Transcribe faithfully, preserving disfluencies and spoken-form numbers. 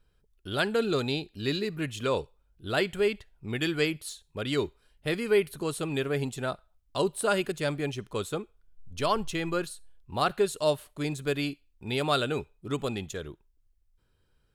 లండన్లోని lily బ్రిడ్జ్లో lightweight, మిడిల్వెయిట్స్ మరియు heavyweights కోసం నిర్వహించిన ఔత్సాహిక ఛాంపియన్షిప్ కోసం John chambers, marquess of Queensberry నియమాలను రూపొందించారు.